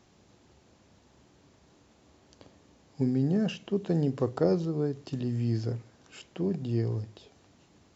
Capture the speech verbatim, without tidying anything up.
у меня что то не показывает телевизор что делать